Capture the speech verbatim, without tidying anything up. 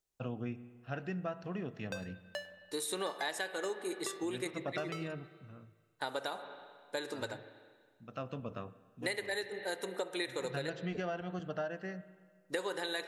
हो गई, हर दिन बात थोड़ी होती है हमारी। तो सुनो, ऐसा करो कि स्कूल मेरे के को तो जितने पता भी भी। नहीं है अब। हाँ। हाँ बताओ, पहले तुम हाँ बताओ। हाँ। बताओ, तुम बताओ, नहीं बोलो नहीं, तुम। पहले तुम तुम कंप्लीट करो पहले। धनलक्ष्मी के बारे में कुछ बता रहे थे। देखो धनलक्ष्मी